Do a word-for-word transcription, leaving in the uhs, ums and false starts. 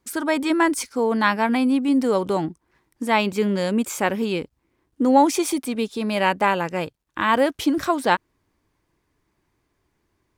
सोरबायदि मानसिखौ नागारनायनि बिन्दोआव दं, जाय जोंनो मिथिसारहोयो, न'आव सीसीटीवी केमेरा दालागाय आरो फिन खावजा।